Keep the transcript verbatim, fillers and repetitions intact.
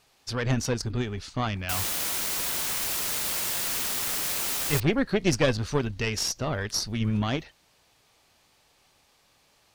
The right-hand side is completely fine now. If we recruit these guys before the day starts, we might